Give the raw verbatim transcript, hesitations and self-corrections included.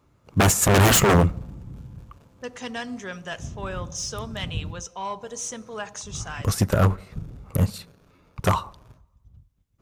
بس ملهاش لون. The conundrum that foiled so many was all but a simple exercise. بسيطة أوي. ماشي. صح.